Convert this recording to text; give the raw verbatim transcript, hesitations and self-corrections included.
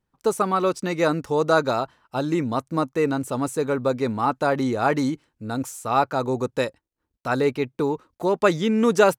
ಆಪ್ತಸಮಾಲೋಚ್ನೆಗೆ ಅಂತ್ ಹೋದಾಗ ಅಲ್ಲಿ ಮತ್ಮತ್ತೆ ನನ್ ಸಮಸ್ಯೆಗಳ್ ಬಗ್ಗೆ ಮಾತಾಡಿ ಆಡಿ ನಂಗ್ ಸಾಕಾಗೋಗತ್ತೆ, ತಲೆ ಕೆಟ್ಟು ಕೋಪ ಇನ್ನೂ ಜಾಸ್ತಿ